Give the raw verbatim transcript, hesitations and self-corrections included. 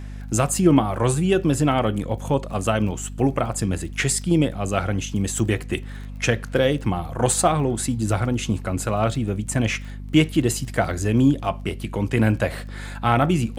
Za cíl má rozvíjet mezinárodní obchod a vzájemnou spolupráci mezi českými a zahraničními subjekty. CzechTrade má rozsáhlou síť zahraničních kanceláří ve více než pěti desítkách zemí a pěti kontinentech a nabízí